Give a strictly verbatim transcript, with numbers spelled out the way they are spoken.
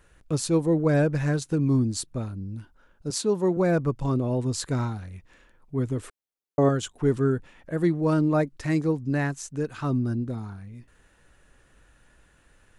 A silver web has the moon spun, a silver web upon all the sky, where the stars quiver, every one like tangled gnats that hum and die.